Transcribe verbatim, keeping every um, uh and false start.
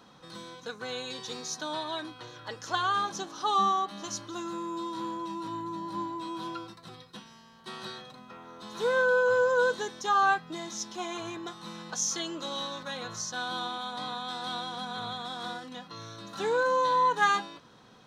The raging storm and clouds of hopeless blue. Through the darkness came a single ray of sun. Through